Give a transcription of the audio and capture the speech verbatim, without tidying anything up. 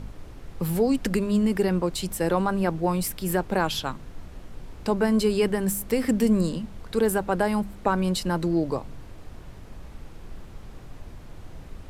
Wójt gminy Grębocice Roman Jabłoński zaprasza. To będzie jeden z tych dni, które zapadają w pamięć na długo.